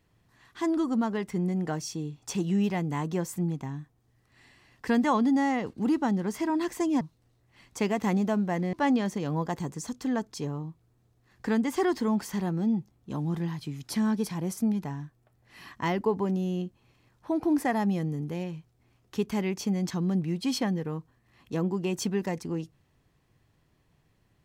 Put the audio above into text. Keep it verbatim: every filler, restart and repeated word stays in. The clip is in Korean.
한국 음악을 듣는 것이 제 유일한 낙이었습니다. 그런데 어느 날 우리 반으로 새로운 학생이 왔... 제가 다니던 반은 반이어서 영어가 다들 서툴렀지요. 그런데 새로 들어온 그 사람은 영어를 아주 유창하게 잘했습니다. 알고 보니 홍콩 사람이었는데 기타를 치는 전문 뮤지션으로 영국에 집을 가지고 있...